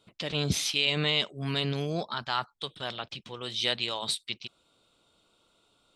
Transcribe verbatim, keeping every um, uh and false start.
mettere insieme un menù adatto per la tipologia di ospiti.